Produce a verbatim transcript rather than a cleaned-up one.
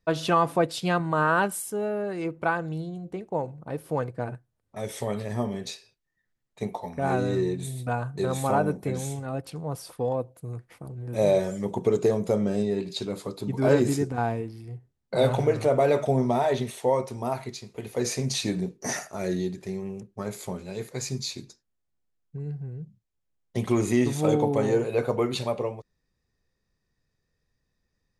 Pode tirar uma fotinha massa e pra mim não tem como. iPhone, cara. iPhone, é, realmente, tem como. Aí Cara, não eles, dá. Minha eles namorada falam, tem um, eles, ela tira umas fotos. Eu falo, meu é, Deus. meu companheiro tem um também, ele tira foto Que boa. É isso. durabilidade. É, como ele Aham. trabalha com imagem, foto, marketing, pra ele faz sentido. Aí ele tem um, um iPhone, aí faz sentido. Uhum. Eu Inclusive, falei com o companheiro, vou. ele acabou de me chamar para almoçar.